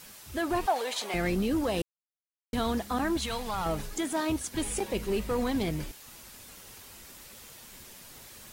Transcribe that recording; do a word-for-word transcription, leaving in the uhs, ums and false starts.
The revolutionary new way tone Arms You'll Love, designed specifically for women.